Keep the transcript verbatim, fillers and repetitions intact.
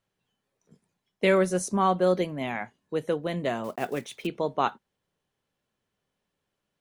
There was a small building there, with a window, at which people bought